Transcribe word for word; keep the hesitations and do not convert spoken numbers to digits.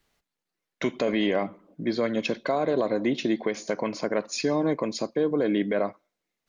Tuttavia, bisogna cercare la radice di questa consacrazione consapevole e libera.